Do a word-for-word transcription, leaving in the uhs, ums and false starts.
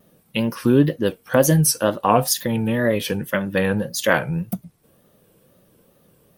include the presence of off-screen narration from Van Stratten.